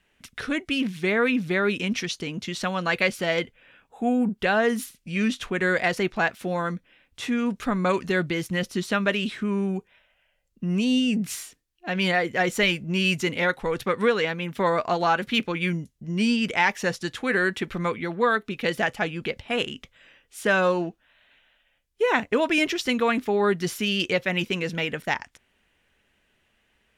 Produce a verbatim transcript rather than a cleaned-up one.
could be very, very interesting to someone, like I said, who does use Twitter as a platform to promote their business, to somebody who needs, I mean, I, I say needs in air quotes, but really, I mean, for a lot of people, you need access to Twitter to promote your work because that's how you get paid. So, yeah, it will be interesting going forward to see if anything is made of that.